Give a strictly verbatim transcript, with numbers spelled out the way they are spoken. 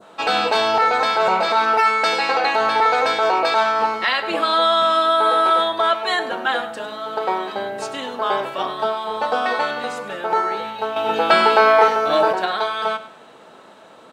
Happy home up in the mountains, still my fondest memory of a time.